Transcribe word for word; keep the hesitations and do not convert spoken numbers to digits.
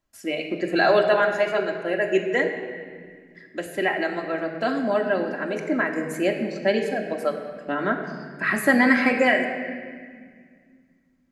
بس يعني كنت في الاول طبعا خايفه من الطياره جدا. بس لا، لما جربتها مره واتعاملت مع جنسيات مختلفه اتبسطت، فاهمه؟ فحاسه ان انا حاجه.